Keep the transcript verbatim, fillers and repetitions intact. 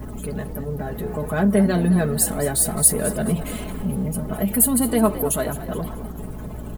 että mun täytyy koko ajan tehdä lyhyemmässä ajassa asioita, niin, niin tota, ehkä se on se tehokkuusajattelu.